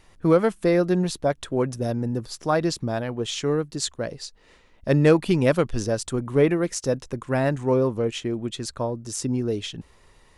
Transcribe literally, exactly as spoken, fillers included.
Whoever failed in respect towards them in the slightest manner was sure of disgrace, and no king ever possessed to a greater extent the grand royal virtue which is called dissimulation.